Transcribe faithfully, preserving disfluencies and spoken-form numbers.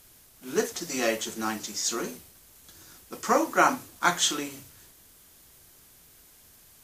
lived to the age of ninety-three. The programme actually